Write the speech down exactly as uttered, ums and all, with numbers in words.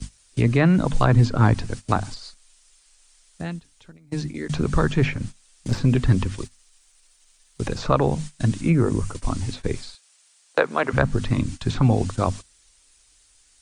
He again applied his eye to the glass, and, turning his ear to the partition, listened attentively, with a subtle and eager look upon his face that might have appertained to some old goblin.